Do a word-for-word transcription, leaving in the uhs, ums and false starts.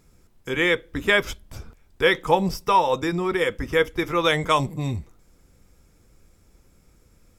Repekjeft. Det kom stadig noe repekjeft ifra den kanten.